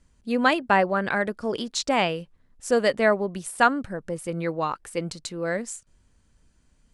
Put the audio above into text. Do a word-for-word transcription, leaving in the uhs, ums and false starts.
You might buy one article each day, so that there will be some purpose in your walks into tours.